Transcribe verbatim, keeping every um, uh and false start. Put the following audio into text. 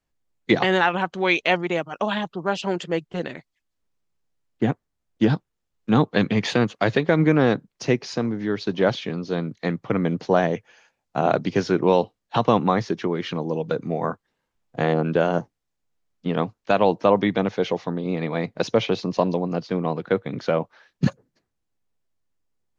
Yeah. And then I don't have to worry every day about, oh, I have to rush home to make dinner. Yep. Yep. No, it makes sense. I think I'm gonna take some of your suggestions and and put them in play, uh, because it will help out my situation a little bit more. And uh, you know, that'll that'll be beneficial for me anyway, especially since I'm the one that's doing all the cooking. So